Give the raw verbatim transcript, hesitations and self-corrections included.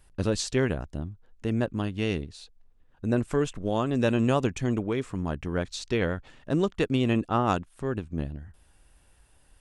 As I stared at them, they met my gaze. And then first one and then another turned away from my direct stare and looked at me in an odd, furtive manner.